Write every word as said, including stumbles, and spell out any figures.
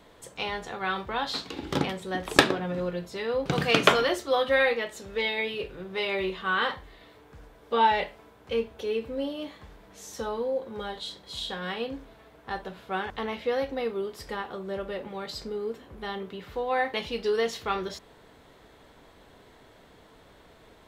and a round brush, and let's see what I'm able to do. Okay, so this blow dryer gets very, very hot, but it gave me so much shine at the front, and I feel like my roots got a little bit more smooth than before. And if you do this from the